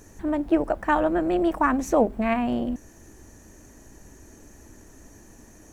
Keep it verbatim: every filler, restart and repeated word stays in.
มันอยู่กับเขาแล้วมันไม่มีความสุขไง